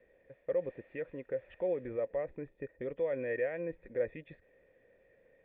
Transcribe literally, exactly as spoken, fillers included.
робототехника, школа безопасности, виртуальная реальность, графический